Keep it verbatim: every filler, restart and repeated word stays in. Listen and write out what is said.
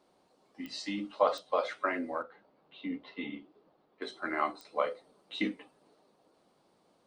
The C plus plus framework, Qt, is pronounced like cute.